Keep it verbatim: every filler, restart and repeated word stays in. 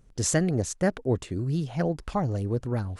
Descending a step or two, he held parley with Ralph.